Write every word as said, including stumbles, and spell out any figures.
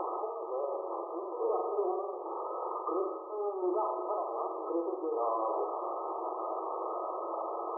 그렇지가 않잖아요. 그래서 이제